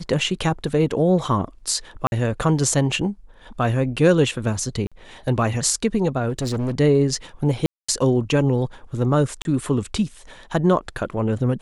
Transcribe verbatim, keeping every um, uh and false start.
does she captivate all hearts by her condescension, by her girlish vivacity, and by her skipping about as in the days when the hideous old general, with a mouth too full of teeth, had not cut one of them at